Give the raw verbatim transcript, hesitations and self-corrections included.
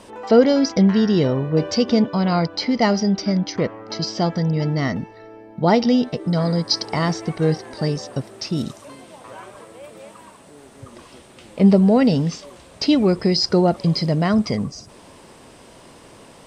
Photos and video were taken on our two thousand ten trip to southern Yunnan, widely acknowledged as the birthplace of tea. In the mornings, tea workers go up into the mountains.